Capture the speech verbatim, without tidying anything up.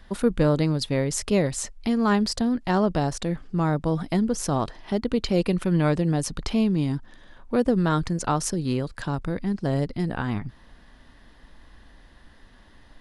for building was very scarce, and limestone, alabaster, marble, and basalt had to be taken from northern Mesopotamia, where the mountains also yield copper and lead and iron.